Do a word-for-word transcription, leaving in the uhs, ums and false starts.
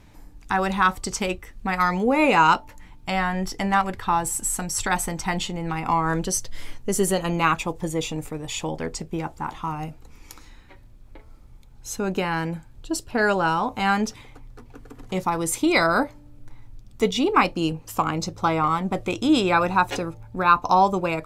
I would have to take my arm way up, and, and that would cause some stress and tension in my arm. Just, this isn't a natural position for the shoulder to be up that high. So again, just parallel, and if I was here, the G might be fine to play on, but the E, I would have to wrap all the way